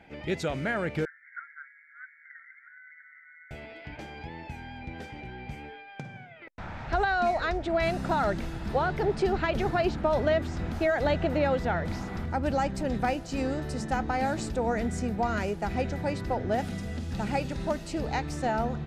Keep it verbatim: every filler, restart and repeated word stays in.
It's America. Hello, I'm Joanne Clark. Welcome to Hydro Hoist Boat Lifts here at Lake of the Ozarks. I would like to invite you to stop by our store and see why the Hydro Hoist Boat Lift, the Hydroport two X L,